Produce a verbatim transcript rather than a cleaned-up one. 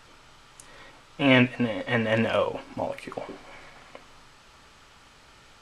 and an, an N O molecule.